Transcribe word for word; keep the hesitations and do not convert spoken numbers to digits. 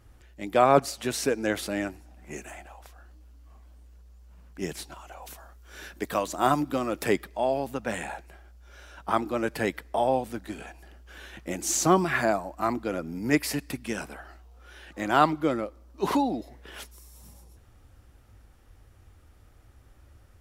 And God's just sitting there saying, it ain't over. It's not over. Because I'm going to take all the bad. I'm going to take all the good. And somehow I'm going to mix it together. And I'm going to, ooh,